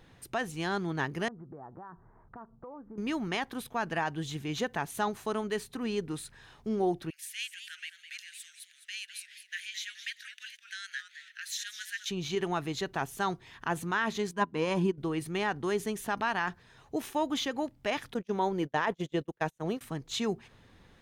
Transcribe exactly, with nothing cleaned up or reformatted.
Vespasiano, na Grande B H, quatorze mil metros quadrados de vegetação foram destruídos. Um outro incêndio também mobilizou os bombeiros da região metropolitana. As chamas atingiram a vegetação às margens da B R duzentos e sessenta e dois em Sabará. O fogo chegou perto de uma unidade de educação infantil